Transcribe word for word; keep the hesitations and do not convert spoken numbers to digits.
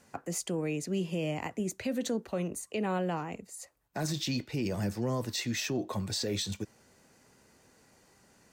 the stories we hear at these pivotal points in our lives. As a G P, I have rather too short conversations with